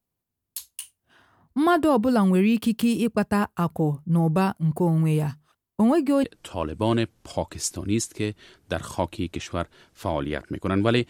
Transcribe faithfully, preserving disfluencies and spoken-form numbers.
Mmadụ ọbụla nwere ikike ịkpata akụ na ụba nke onwe ya. طالبان پاکستانی است که در خاک کشور فعالیت میکنند ولی